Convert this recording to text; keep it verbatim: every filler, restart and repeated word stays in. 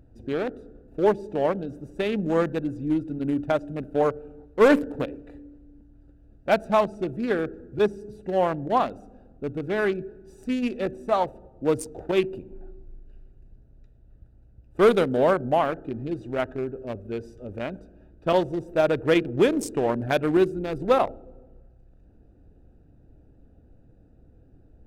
Spirit for storm is the same word that is used in the New Testament for earthquake. That's how severe this storm was, that the very sea itself was quaking. Furthermore, Mark, in his record of this event, tells us that a great windstorm had arisen as well.